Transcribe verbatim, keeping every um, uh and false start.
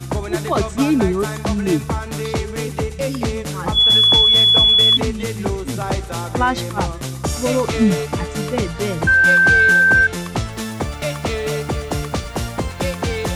Púpọ̀ tí ènìyàn ti lè flashback, follow in àti bẹ́ẹ̀ bẹ́ẹ̀ lọ.